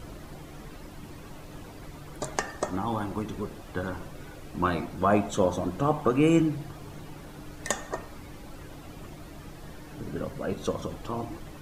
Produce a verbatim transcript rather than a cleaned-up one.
Now I'm going to put uh, my white sauce on top again. A little bit of white sauce on top.